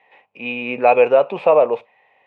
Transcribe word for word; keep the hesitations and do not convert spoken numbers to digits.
Y la verdad usaba los